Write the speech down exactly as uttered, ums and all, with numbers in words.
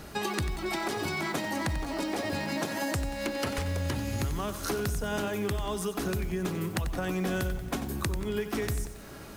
Nima qilsang rozi qilgin otangni, ko'ngli kes